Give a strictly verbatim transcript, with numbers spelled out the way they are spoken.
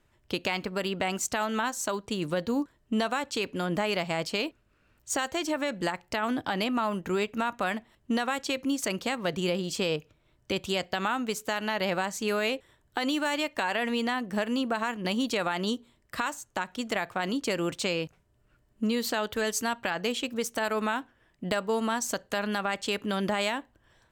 કે કેન્ટરબરી બેંક્સટાઉનમાં સૌથી વધુ નવા ચેપ નોંધાઈ રહ્યા છે. સાથે જ હવે બ્લેકટાઉન અને માઉન્ટ ડ્રુઇટમાં પણ નવા ચેપની સંખ્યા વધી રહી છે. તેથી આ તમામ વિસ્તારના રહેવાસીઓએ અનિવાર્ય કારણ વિના ઘરની બહાર નહીં જવાની ખાસ તાકીદ રાખવાની જરૂર છે. ન્યૂ સાઉથ વેલ્સના પ્રાદેશિક વિસ્તારોમાં ડબોમાં સત્તર નવા ચેપ નોંધાયા.